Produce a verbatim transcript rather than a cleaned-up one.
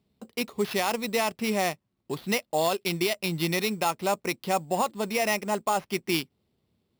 ਇੱਕ ਹੁਸ਼ਿਆਰ ਵਿਦਿਆਰਥੀ ਹੈ। ਉਸਨੇ ਆਲ ਇੰਡੀਆ ਇੰਜੀਨੀਅਰਿੰਗ ਦਾਖਲਾ ਪ੍ਰੀਖਿਆ ਬਹੁਤ ਵਧੀਆ ਰੈਂਕ ਨਾਲ ਪਾਸ ਕੀਤੀ।